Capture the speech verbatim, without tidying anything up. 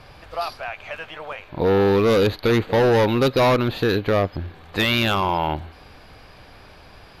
Drop bag headed your way. Oh look, it's three, four of them. Look, all them shits dropping. Damn.